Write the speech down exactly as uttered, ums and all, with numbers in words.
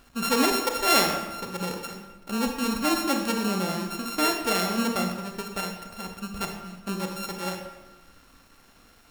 He finished the prayer, said the matron, and with the intention of giving an end, he sat down on the bench of his bench to Captain Preston and lit a cigarette.